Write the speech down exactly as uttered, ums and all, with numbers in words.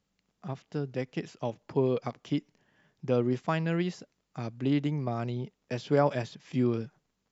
After decades of poor upkeep the refineries are bleeding money as well as fuel